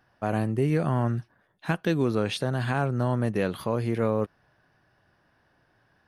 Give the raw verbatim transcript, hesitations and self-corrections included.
برنده آن حق گذاشتن هر نام دلخواهی را